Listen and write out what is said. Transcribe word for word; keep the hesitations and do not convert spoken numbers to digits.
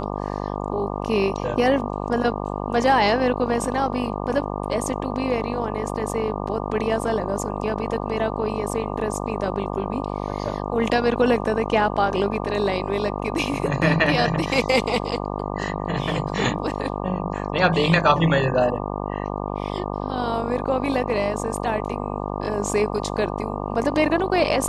Okay. यार मतलब मजा आया मेरे को वैसे ना अभी, मतलब ऐसे टू बी वेरी ऑनेस्ट ऐसे बहुत बढ़िया सा लगा सुन के। अभी तक मेरा कोई ऐसे इंटरेस्ट नहीं था बिल्कुल भी। अच्छा। उल्टा मेरे को लगता था क्या पागलों की तरह लाइन में लग के देख देख के आते हैं। पर नहीं, आप देखना, काफी मजेदार है। हाँ मेरे को अभी लग रहा है ऐसे स्टार्टिंग से कुछ करती हूँ, मतलब मेरे को ना कोई ऐसा